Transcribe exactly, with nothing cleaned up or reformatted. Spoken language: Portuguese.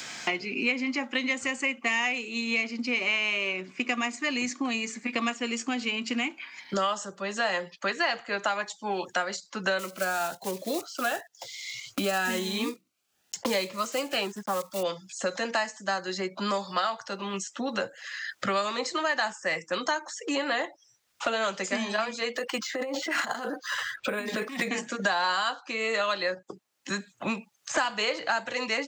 E a gente aprende a se aceitar e a gente é, fica mais feliz com isso, fica mais feliz com a gente, né? Nossa, pois é. Pois é, porque eu tava, tipo, tava estudando pra concurso, né? E aí... Sim. E aí que você entende, você fala, pô, se eu tentar estudar do jeito normal que todo mundo estuda, provavelmente não vai dar certo. Eu não tava conseguindo, né? Falei, não, tem que Sim. arranjar um jeito aqui diferenciado pra ver se eu consigo estudar, porque, olha, saber, aprender